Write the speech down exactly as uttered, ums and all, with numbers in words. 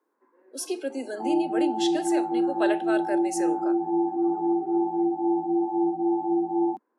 उसकी प्रतिद्वंदी ने बड़ी मुश्किल से अपने को पलटवार करने से रोका।